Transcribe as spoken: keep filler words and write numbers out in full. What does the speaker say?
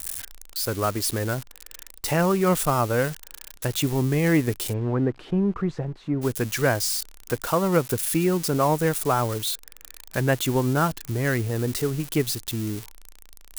said Labismena. "Tell your father that you will marry the king when the king presents you with a dress the color of the fields and all their flowers, and that you will not marry him until he gives it to you."